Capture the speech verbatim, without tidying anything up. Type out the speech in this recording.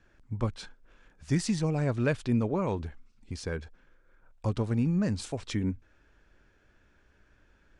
"But this is all I have left in the world," he said, "out of an immense fortune."